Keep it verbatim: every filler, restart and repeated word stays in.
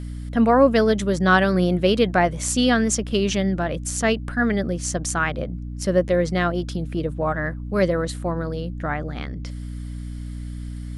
Tamboro village was not only invaded by the sea on this occasion, but its site permanently subsided, so that there is now eighteen feet of water where there was formerly dry land.